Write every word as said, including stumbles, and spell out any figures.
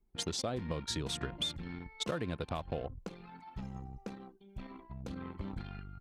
the side bug seal strips, starting at the top hole.